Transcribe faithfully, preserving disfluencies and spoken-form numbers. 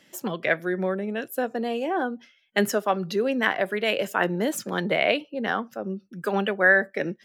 smoke every morning at seven a.m. And so if I'm doing that every day, if I miss one day, you know, if I'm going to work and